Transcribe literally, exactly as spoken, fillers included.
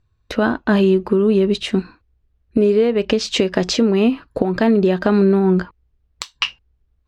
Twa ahaiguru y'ebicu nirireebeka ekicweka kimwe kwonka niryaka munonga.